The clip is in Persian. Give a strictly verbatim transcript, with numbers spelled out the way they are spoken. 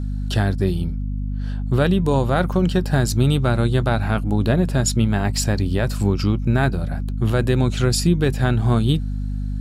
کرده ایم. ولی باور کن که تضمینی برای برحق بودن تصمیم اکثریت وجود ندارد و دموکراسی به تنهایی